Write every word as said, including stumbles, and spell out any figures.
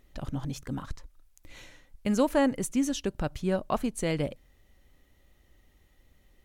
auch noch nicht gemacht. Insofern ist dieses Stück Papier offiziell der